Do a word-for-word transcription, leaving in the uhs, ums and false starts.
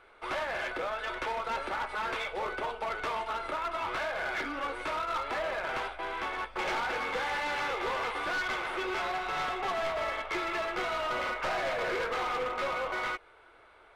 해 저녁보다 사상이 울퉁불퉁한 선어해 그런 선어해 아름다워 사랑스러워 그래 너 해 바로 너